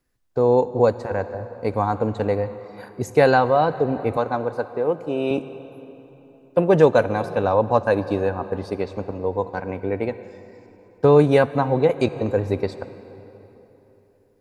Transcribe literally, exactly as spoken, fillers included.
तो वो अच्छा रहता है, एक वहाँ तुम चले गए। इसके अलावा तुम एक और काम कर सकते हो कि तुमको जो करना है उसके अलावा बहुत सारी चीज़ें वहाँ पर ऋषिकेश में तुम लोगों को करने के लिए, ठीक है। तो ये अपना हो गया एक दिन का ऋषिकेश का।